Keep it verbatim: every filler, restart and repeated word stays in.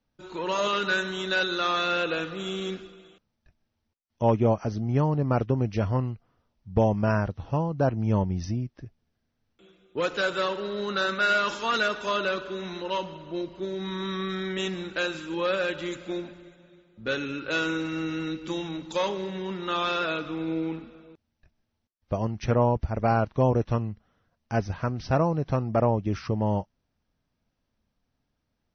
من العالمین. آیا از میان مردم جهان با مردها در میامیزید؟ و تذرون ما خلق لكم ربكم من ازواجكم بل انتم قوم عادون. و آن چرا پروردگارتان از همسرانتان برای شما